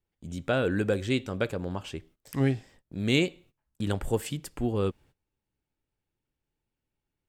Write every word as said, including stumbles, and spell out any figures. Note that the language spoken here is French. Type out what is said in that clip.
Il dit pas le bac G est un bac à bon marché. Oui. Mais il en profite pour euh,